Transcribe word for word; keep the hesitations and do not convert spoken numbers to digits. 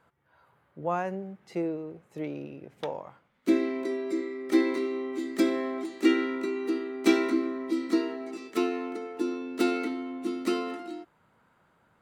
One, two, three, four.